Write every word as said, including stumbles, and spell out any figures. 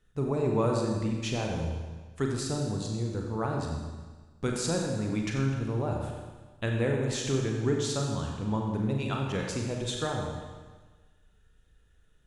The way was in deep shadow, for the sun was near the horizon. But suddenly we turned to the left, and there we stood in rich sunlight among the many objects he had described.